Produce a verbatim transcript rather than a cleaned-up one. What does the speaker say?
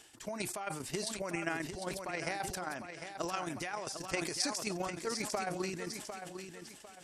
twenty-five of his twenty-nine points by halftime, allowing Dallas to take a sixty-one thirty-five lead.